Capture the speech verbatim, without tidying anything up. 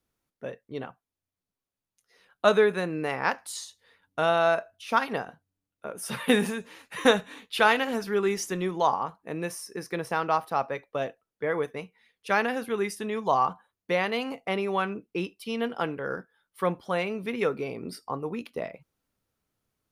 But, you know. Other than that, uh, China, uh, sorry, this is China has released a new law, and this is gonna sound off topic, but bear with me. China has released a new law banning anyone eighteen and under from playing video games on the weekday.